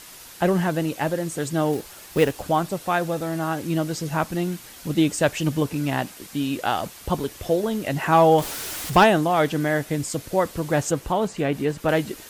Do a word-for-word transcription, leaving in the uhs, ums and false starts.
I don't have any evidence. There's no way to quantify whether or not, you know, this is happening, with the exception of looking at the uh, public polling and how, by and large, Americans support progressive policy ideas. But I,